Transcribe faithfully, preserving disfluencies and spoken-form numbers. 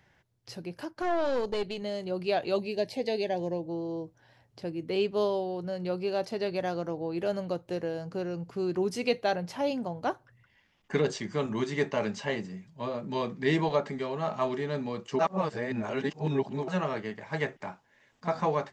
저기 카카오 내비는 여기 여기가 최적이라 그러고 저기 네이버는 여기가 최적이라 그러고 이러는 것들은 그런 그 로직에 따른 차이인 건가? 그렇지. 그건 로직에 따른 차이지. 어, 뭐 네이버 같은 경우는 아 우리는 뭐 조건에서 나를 돈으로 공급하게 하겠다. 카카오 같은